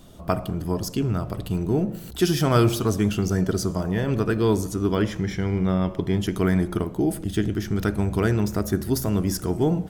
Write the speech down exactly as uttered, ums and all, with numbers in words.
parkiem dworskim, na parkingu. Cieszy się ona już coraz większym zainteresowaniem, dlatego zdecydowaliśmy się na podjęcie kolejnych kroków i chcielibyśmy taką kolejną stację dwustanowiskową